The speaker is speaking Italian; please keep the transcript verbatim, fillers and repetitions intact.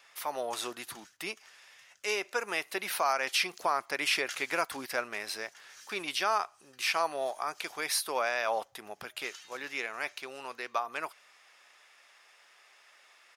famoso di tutti, e permette di fare cinquanta ricerche gratuite al mese. Quindi già, diciamo, anche questo è ottimo, perché voglio dire, non è che uno debba, a meno